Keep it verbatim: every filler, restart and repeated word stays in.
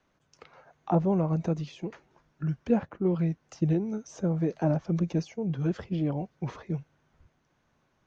Avant leur interdiction, le perchloréthylène servait à la fabrication de réfrigérants au fréon.